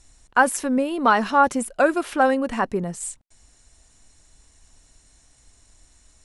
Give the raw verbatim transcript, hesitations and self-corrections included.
As for me, my heart is overflowing with happiness.